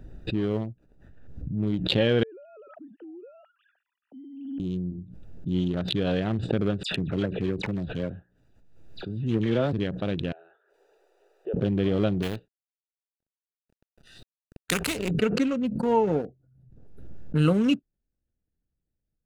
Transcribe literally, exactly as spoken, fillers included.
Ha sido muy chévere. Y, y la ciudad de Ámsterdam siempre la he querido conocer. Entonces, si yo migrara, sería para allá y aprendería holandés. Creo que, creo que lo único, lo único